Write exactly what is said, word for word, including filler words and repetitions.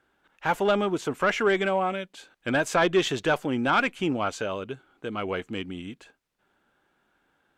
half a lemon with some fresh oregano on it. And that side dish is definitely not a quinoa salad that my wife made me eat.